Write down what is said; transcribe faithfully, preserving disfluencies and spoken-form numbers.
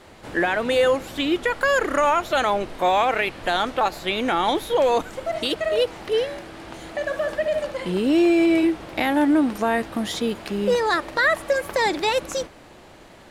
Claro, meu, sítio, a carroça não corre tanto assim, não, sou. Eu não posso beber esse... Ih, ela não vai conseguir. Eu aposto um sorvete